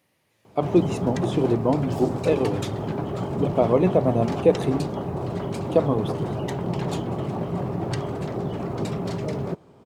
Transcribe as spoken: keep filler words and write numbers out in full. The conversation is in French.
(Applaudissements sur les bancs du groupe R E M.) La parole est à Madame Catherine Kamowski.